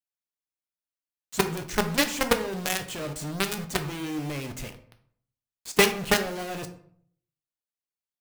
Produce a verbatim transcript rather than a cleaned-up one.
So the traditional matchups need to be maintained. State and Carolina